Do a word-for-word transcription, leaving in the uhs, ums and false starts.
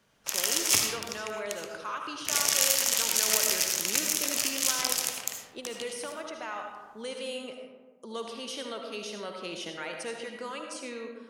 place. You don't know where the coffee shop is. You don't know what your commute's going to be like. You know, there's so much about living location, location, location, right? So if you're going to